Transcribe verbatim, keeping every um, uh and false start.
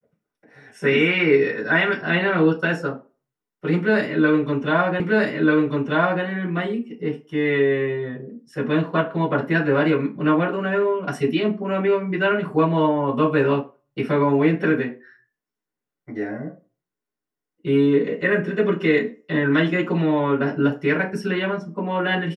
Sí, a mí, a mí no me gusta eso. Por ejemplo, lo que encontraba acá, lo que encontraba acá en el Magic es que se pueden jugar como partidas de varios. Me acuerdo una vez, hace tiempo, unos amigos me invitaron y jugamos dos ve dos. Y fue como muy entretenido. Ya. Y era entrete porque en el Magic hay como las, las tierras que se le llaman, son como las